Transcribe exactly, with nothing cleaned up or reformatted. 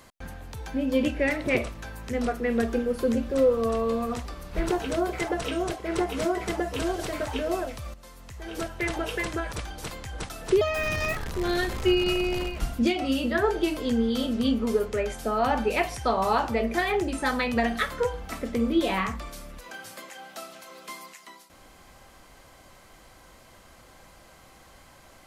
Ini jadi kan kayak nembak-nembakin musuh gitu loh. Tembak dor, tembak dor, tembak dor, tembak dor, tembak dor. Tembak, tembak, tembak. Ya, mati. Jadi download game ini di Google Play Store, di App Store, dan kalian bisa main bareng aku. Aku tunggu ya.